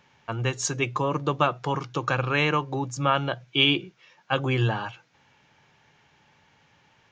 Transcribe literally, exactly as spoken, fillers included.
Andes de Córdoba, Portocarrero, Guzmán e Aguilar.